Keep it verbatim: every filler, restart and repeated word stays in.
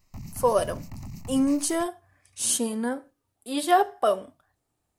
foram Índia, China e Japão.